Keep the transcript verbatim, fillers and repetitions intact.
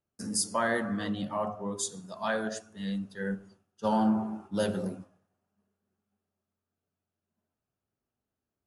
has inspired many artworks of the Irish painter John Lavery.